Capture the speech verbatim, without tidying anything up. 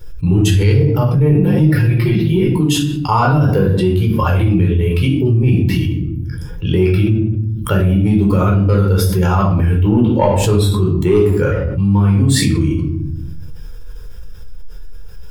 مجھے اپنے نئے گھر کے لیے کچھ اعلیٰ درجے کی وائرنگ ملنے کی امید تھی، لیکن قریبی دکان پر دستیاب محدود آپشنز کو دیکھ کر مایوسی ہوئی۔